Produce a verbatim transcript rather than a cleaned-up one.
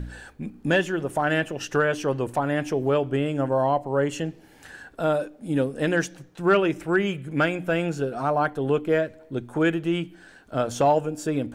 measure the financial stress or the financial well-being of our operation. Uh, you know, and there's th really three main things that I like to look at: liquidity, uh, solvency, and